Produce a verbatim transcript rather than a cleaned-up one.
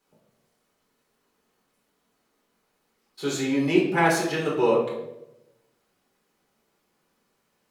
So it's a unique passage in the book.